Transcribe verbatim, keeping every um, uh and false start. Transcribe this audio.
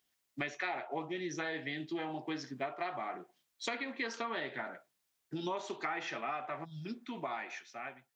Mas, cara, organizar evento é uma coisa que dá trabalho. Só que a questão é, cara, o nosso caixa lá estava muito baixo, sabe?